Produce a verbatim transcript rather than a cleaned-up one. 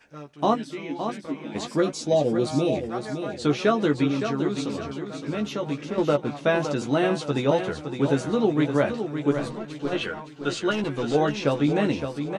On, on this great slaughter was made, so shall there be in Jerusalem. Men shall be killed up as fast as lambs for the altar, with as little regret, with as much pleasure. The slain of the Lord shall be many.